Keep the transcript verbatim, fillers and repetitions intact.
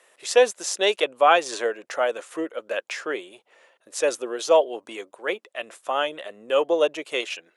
She says the snake advises her to try the fruit of that tree, and says the result will be a great and fine and noble education.